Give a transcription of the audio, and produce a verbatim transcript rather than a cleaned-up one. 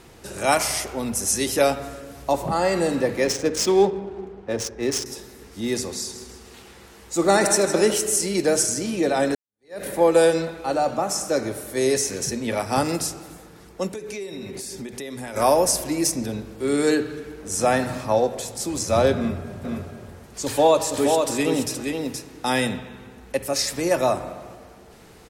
rasch und sicher auf einen der Gäste zu. Es ist Jesus. Sogleich zerbricht sie das Siegel eines wertvollen Alabastergefäßes in ihrer Hand und beginnt mit dem herausfließenden Öl sein Haupt zu salben. Sofort, Sofort durchdringt, durchdringt ein, etwas schwerer,